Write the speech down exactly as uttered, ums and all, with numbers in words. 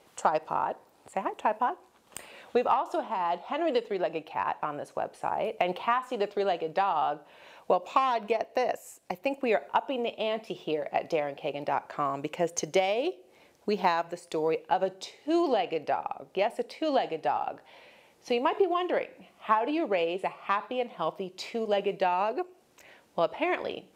Tripod. Say hi, Tripod. We've also had Henry the three-legged cat on this website and Cassie the three-legged dog. Well, Pod, get this. I think we are upping the ante here at Daryn Kagan dot com because today we have the story of a two-legged dog. Yes, a two-legged dog. So you might be wondering, how do you raise a happy and healthy two-legged dog? Well, apparently